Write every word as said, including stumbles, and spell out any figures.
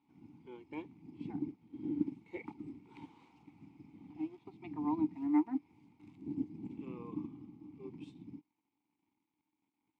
Kind of like that? Sure. Okay. Now you're supposed to make a rolling pin, remember? Oh, oops.